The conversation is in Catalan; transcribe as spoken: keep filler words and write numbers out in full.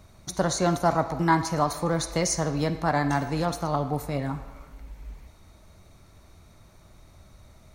Les demostracions de repugnància dels forasters servien per a enardir els de l'Albufera.